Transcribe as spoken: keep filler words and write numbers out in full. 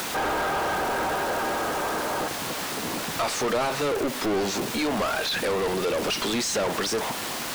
A Alvorada, o Povo e o Mar é o nome da nova exposição presente